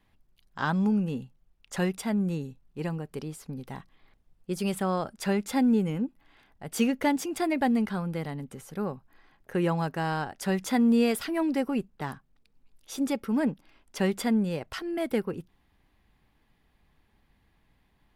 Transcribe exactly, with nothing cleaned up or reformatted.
암묵리, 절찬리 이런 것들이 있습니다. 이 중에서 절찬리는 지극한 칭찬을 받는 가운데라는 뜻으로 그 영화가 절찬리에 상영되고 있다. 신제품은 절찬리에 판매되고 있다.